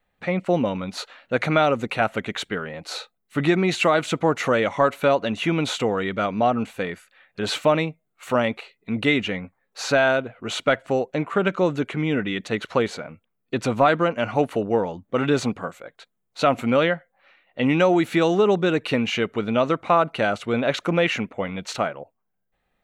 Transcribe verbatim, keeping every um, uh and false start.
painful moments that come out of the Catholic experience. Forgive Me strives to portray a heartfelt and human story about modern faith that is funny, frank, engaging, sad, respectful, and critical of the community it takes place in. It's a vibrant and hopeful world, but it isn't perfect. Sound familiar? And you know we feel a little bit of kinship with another podcast with an exclamation point in its title.